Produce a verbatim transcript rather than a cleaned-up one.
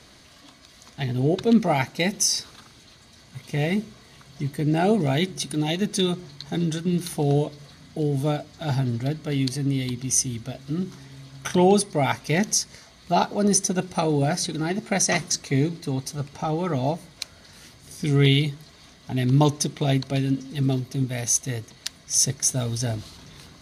I'm going to open brackets. Okay, you can now write, you can either do one hundred four over one hundred by using the A B C button, close bracket, that one is to the power, so you can either press x cubed or to the power of three, and then multiplied by the amount invested, six thousand.